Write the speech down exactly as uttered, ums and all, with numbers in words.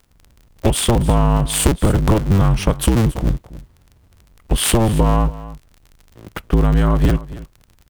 Osoba super godna szacunku. Osoba, która miała wielką